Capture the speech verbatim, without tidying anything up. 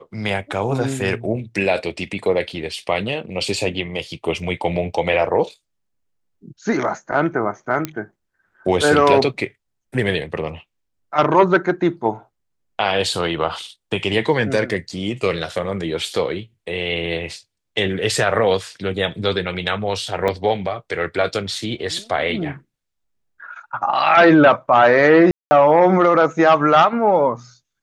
Me acabo de hacer Mm, un plato típico de aquí de España. No sé si allí en México es muy común comer arroz. sí, bastante, bastante. Pues el plato Pero, que... Dime, dime, perdona. ¿arroz de qué tipo? A eso iba. Te quería comentar que Ujú. aquí, to- en la zona donde yo estoy, eh, el- ese arroz lo, llam- lo denominamos arroz bomba, pero el plato en sí es paella. Mm. Ay, la paella, hombre, ahora sí hablamos.